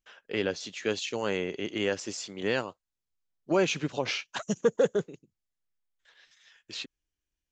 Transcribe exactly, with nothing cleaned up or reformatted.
et la situation est, est- est assez similaire. Ouais, je suis plus proche.